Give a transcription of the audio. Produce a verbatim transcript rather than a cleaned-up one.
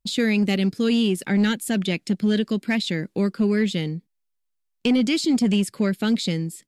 ensuring that employees are not subject to political pressure or coercion. In addition to these core functions,